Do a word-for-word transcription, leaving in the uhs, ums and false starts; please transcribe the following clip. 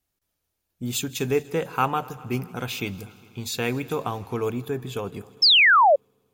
Gli succedette Ahmad bin Rashid, in seguito a un colorito episodio.